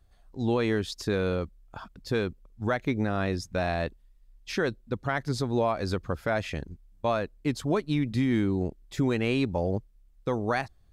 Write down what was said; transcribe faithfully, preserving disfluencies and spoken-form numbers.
lawyers to to recognize that, sure, the practice of law is a profession, but it's what you do to enable the rest